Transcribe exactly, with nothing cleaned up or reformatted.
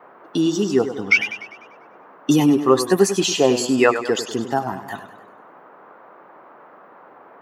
И ее тоже. Я не просто восхищаюсь ее актерским талантом.